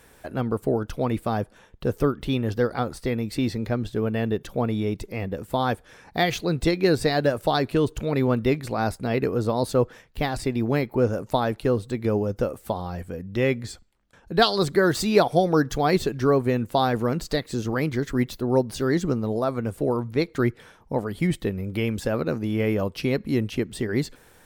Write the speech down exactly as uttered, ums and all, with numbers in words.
At number four, twenty-five to thirteen, as their outstanding season comes to an end at twenty-eight and five. Ashlyn Tigges had five kills, twenty-one digs last night. It was also Cassidy Wink with five kills to go with five digs. Dallas Garcia homered twice, drove in five runs. Texas Rangers reached the World Series with an eleven to four victory over Houston in Game seven of the A L Championship Series.